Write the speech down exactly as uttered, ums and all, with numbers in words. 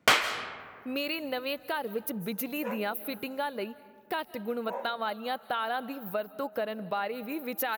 ਮੇਰੇ ਨਵੇਂ ਘਰ ਵਿੱਚ ਬਿਜਲੀ ਦੀਆਂ ਫਿਟਿੰਗਾਂ ਲਈ ਘੱਟ ਗੁਣਵੱਤਾ ਵਾਲੀਆਂ ਤਾਰਾਂ ਦੀ ਵਰਤੋਂ ਕਰਨ ਬਾਰੇ ਵੀ ਵਿਚਾਰ